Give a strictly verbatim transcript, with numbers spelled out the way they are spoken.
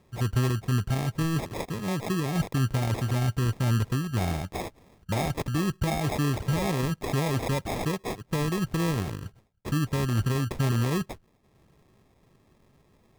reported from the Packers, still don't see asking prices out there from the feedlots. Boxed beef prices higher, choice up six thirty-three, two thirty-three twenty-eight.